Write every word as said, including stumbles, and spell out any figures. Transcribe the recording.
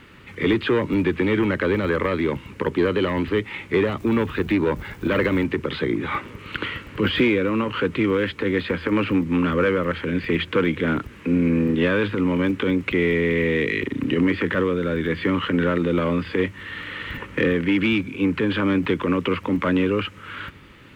El hecho de tener una cadena de radio, propiedad de la ONCE, era un objetivo largamente perseguido. Pues sí, era un objetivo este que, si hacemos una breve referencia histórica, ya desde el momento en que yo me hice cargo de la Dirección General de la ONCE, eh, viví intensamente con otros compañeros